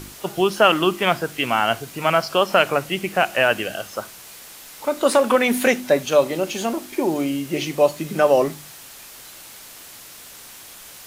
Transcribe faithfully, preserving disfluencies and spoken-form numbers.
Pulsar l'ultima settimana, la settimana scorsa la classifica era diversa. Quanto salgono in fretta i giochi? Non ci sono più i dieci posti di una volta.